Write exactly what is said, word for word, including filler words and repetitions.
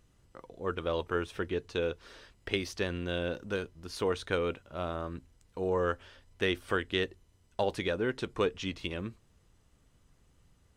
or developers forget to paste in the, the, the source code, um, or they forget altogether to put G T M